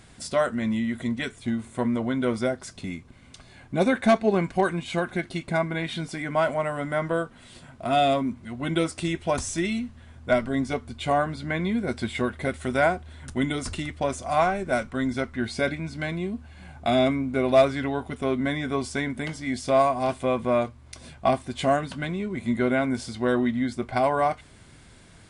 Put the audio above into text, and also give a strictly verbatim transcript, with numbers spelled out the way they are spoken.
Start menu you can get to from the Windows X key. Another couple important shortcut key combinations that you might want to remember. Um, Windows key plus C, that brings up the Charms menu. That's a shortcut for that. Windows key plus I, that brings up your Settings menu. Um, that allows you to work with those, many of those same things that you saw off of uh, off the Charms menu. We can go down. This is where we'd use the power option.